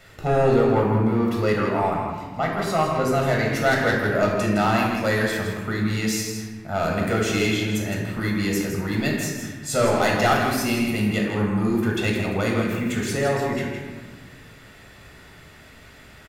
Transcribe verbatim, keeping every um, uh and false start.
pulled or removed later on. Microsoft does not have a track record of denying players from previous uh, negotiations and previous agreements, so I doubt you see anything get removed or taken away, but future sales, future